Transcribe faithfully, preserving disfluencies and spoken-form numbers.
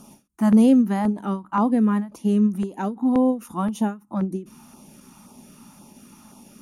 Daneben werden auch allgemeine Themen wie Alkohol, Freundschaft und die